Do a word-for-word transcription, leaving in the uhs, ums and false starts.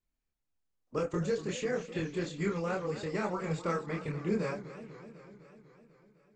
But for just the sheriff to just unilaterally say, yeah, we're going to start making them do that,